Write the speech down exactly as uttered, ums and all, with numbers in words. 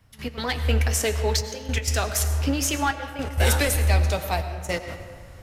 People might think are so-called dangerous dogs. Can you see why they think that? It's basically down to dog fight. That's it.